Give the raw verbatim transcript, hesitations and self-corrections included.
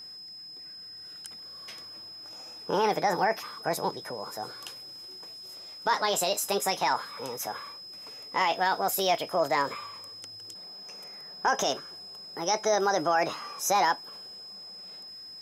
And if it doesn't work, of course it won't be cool, so. But, like I said, it stinks like hell, and so. Alright, well, we'll see after it cools down. Okay, I got the motherboard set up.